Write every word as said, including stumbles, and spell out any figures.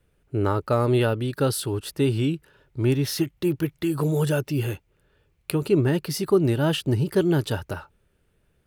नाकामयाबी का सोचते ही मेरी सिट्टी पिट्टी गुम हो जाती है क्योंकि मैं किसी को निराश नहीं करना चाहता।